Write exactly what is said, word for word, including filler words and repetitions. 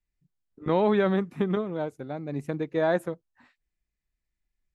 No, obviamente no, Nueva Zelanda, ni sé dónde queda eso.